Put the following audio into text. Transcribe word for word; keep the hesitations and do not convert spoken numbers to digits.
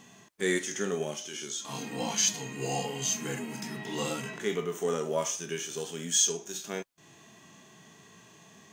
Hey, it's your turn to wash dishes. I'll wash the walls red with your blood. Okay, but before that, wash the dishes. Also, use soap this time.